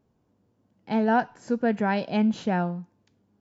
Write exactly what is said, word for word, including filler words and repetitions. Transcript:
Alcott Superdry and Shell